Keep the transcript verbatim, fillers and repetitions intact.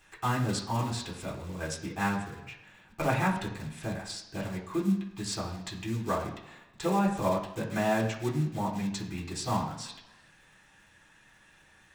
I'm as honest a fellow as the average, but I have to confess that I couldn't decide to do right till I thought that Madge wouldn't want me to be dishonest.